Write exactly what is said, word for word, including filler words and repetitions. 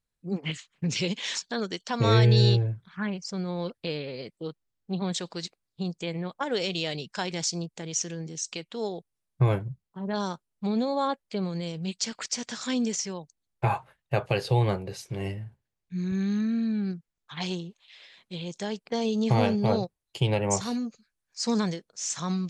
ですね。なので、たえまに、え、はい、その、えっと、日本食品店のあるエリアに買い出しに行ったりするんですけど、はい。あら、物はあってもね、めちゃくちゃ高いんですよ。あ、やっぱりそうなんですね。うーん。はい。えー、だいたい日はい、はい。本の気になります。さん、そうなんです。さん